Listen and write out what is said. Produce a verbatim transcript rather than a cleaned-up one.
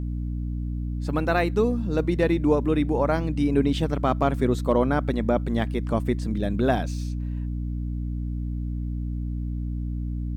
Sementara itu, lebih dari dua puluh ribu orang di Indonesia terpapar virus corona penyebab penyakit covid sembilan belas.